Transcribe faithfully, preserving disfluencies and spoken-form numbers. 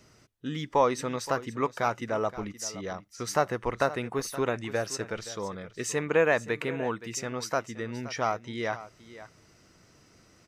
Lì poi sono stati bloccati dalla polizia. Sono state portate in questura diverse persone e sembrerebbe che molti siano stati denunciati e